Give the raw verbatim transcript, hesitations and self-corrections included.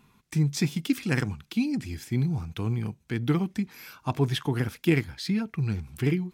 Την Τσεχική Φιλαρμονική διευθύνει ο Αντώνιο Πεντρώτη από δισκογραφική εργασία του Νοεμβρίου